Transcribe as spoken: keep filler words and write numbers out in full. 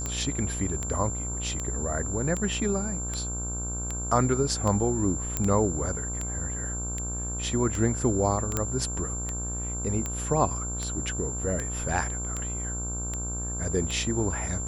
She can feed a donkey which she can ride whenever she likes. Under this humble roof no weather can hurt her. She will drink the water of this brook and eat frogs which grow very fat about here. And then she will have